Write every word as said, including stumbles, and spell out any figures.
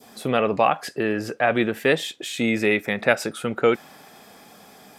Swim Out of the Box is Abby the Fish. She's a fantastic swim coach.